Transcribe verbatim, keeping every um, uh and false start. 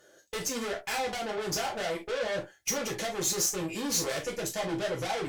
It's either Alabama wins outright or Georgia covers this thing easily. I think that's probably better value